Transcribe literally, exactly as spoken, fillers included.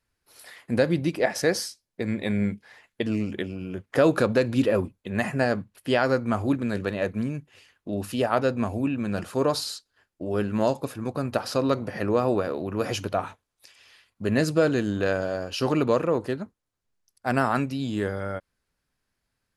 ده بيديك احساس ان ان ال- الكوكب ده كبير قوي، ان احنا في عدد مهول من البني ادمين، وفي عدد مهول من الفرص والمواقف اللي ممكن تحصل لك بحلوها و- والوحش بتاعها. بالنسبة للشغل بره وكده، انا عندي